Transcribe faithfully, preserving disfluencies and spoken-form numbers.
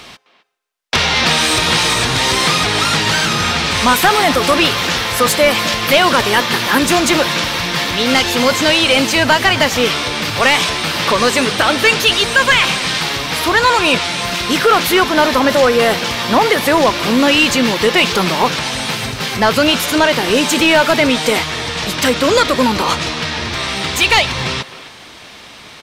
政宗とトビー、そしてゼオが出会ったダンジョンジム、みんな気持ちのいい連中ばかりだし、俺このジム断然気に入ったぜ。それなのにいくら強くなるためとはいえ、なんでゼオはこんないいジムを出て行ったんだ？謎に包まれた エイチディー アカデミーって一体どんなとこなんだ？次回